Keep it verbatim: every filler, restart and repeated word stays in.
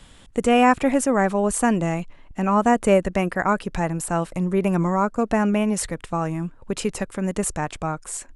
The day after his arrival was Sunday, and all that day the banker occupied himself in reading a Morocco-bound manuscript volume, which he took from the dispatch box.